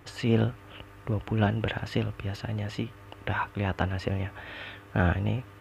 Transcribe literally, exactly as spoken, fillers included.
hasil dua bulan berhasil, biasanya sih udah kelihatan hasilnya. Nah ini